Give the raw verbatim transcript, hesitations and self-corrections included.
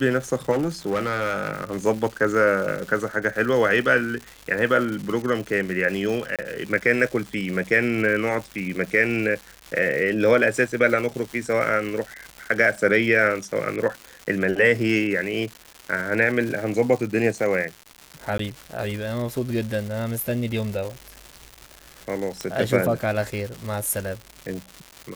نفسك خالص، وانا هنظبط كذا كذا حاجه حلوه، وهيبقى ال... يعني هيبقى البروجرام كامل، يعني يوم آه، مكان ناكل فيه، مكان نقعد فيه، مكان آه، اللي هو الاساسي بقى اللي هنخرج فيه، سواء هنروح حاجه اثريه، سواء هنروح الملاهي، يعني ايه، هنعمل هنظبط الدنيا سوا يعني. حبيبي حبيبي، انا مبسوط جدا، انا مستني اليوم دوت. خلاص اتفقنا. اشوفك على خير، مع السلامة.